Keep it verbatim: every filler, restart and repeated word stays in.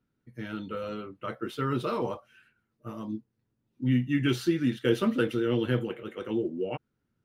and uh, Doctor Serizawa. Um, you, you just see these guys, sometimes they only have like, like, like a little walk